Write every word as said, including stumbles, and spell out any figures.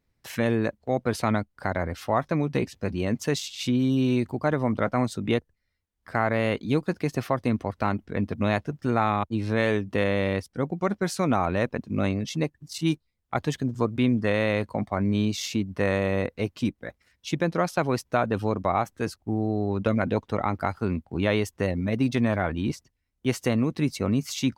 fel cu o persoană care are foarte multă experiență și cu care vom trata un subiect care eu cred că este foarte important pentru noi, atât la nivel de preocupări personale pentru noi înșine, cât și atunci când vorbim de companii și de echipe. Și pentru asta voi sta de vorba astăzi cu doamna doctor Anca Hâncu. Ea este medic generalist, este nutriționist și